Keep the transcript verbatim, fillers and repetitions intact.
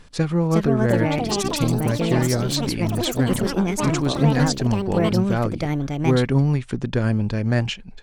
Several other rarities detained my curiosity in this realm, which was inestimable in value, were it only for the diamond I mentioned.